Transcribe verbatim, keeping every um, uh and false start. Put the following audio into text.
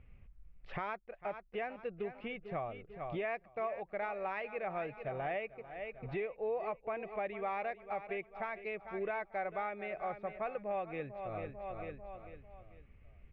छात्र अत्यंत दुखी छल, किएक तऽ ओकरा लागि रहल छलैक जे ओ अपन परिवारक अपेक्षा के पूरा करबा में असफल भऽ गेल छल।